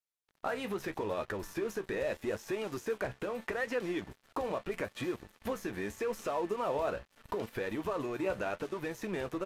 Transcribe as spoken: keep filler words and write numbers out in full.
Aí você coloca o seu C P F e a senha do seu cartão Cred Amigo. Com o aplicativo, você vê seu saldo na hora, confere o valor e a data do vencimento da